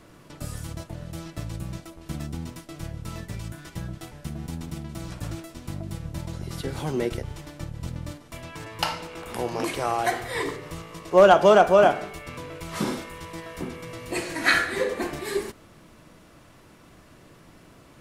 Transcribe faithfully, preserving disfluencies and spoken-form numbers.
Please, dear Lord, make it. Oh my God. Blow it up, blow it up, blow it up.